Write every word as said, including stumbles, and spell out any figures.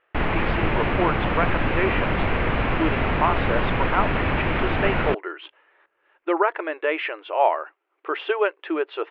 D C reports recommendations, including a process for outreach to stakeholders. The recommendations are, pursuant to its authority,